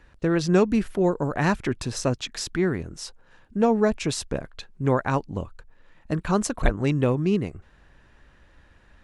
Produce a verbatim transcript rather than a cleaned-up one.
There is no before or after to such experience, no retrospect nor outlook, and consequently no meaning.